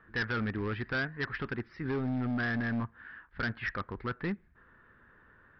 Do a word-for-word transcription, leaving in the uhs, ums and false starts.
To je velmi důležité, jakožto tedy civilním jménem Františka Kotlety.